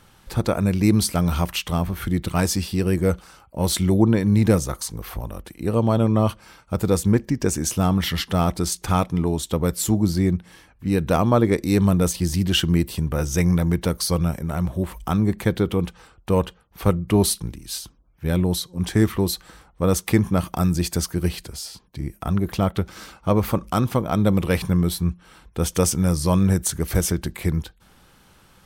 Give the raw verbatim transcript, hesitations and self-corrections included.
hatte eine lebenslange Haftstrafe für die dreißigjährige aus Lohne in Niedersachsen gefordert. Ihrer Meinung nach hatte das Mitglied des Islamischen Staates tatenlos dabei zugesehen, wie ihr damaliger Ehemann das jesidische Mädchen bei sengender Mittagssonne in einem Hof angekettet und dort verdursten ließ. Wehrlos und hilflos war das Kind nach Ansicht des Gerichtes. Die Angeklagte habe von Anfang an damit rechnen müssen, dass das in der Sonnenhitze gefesselte Kind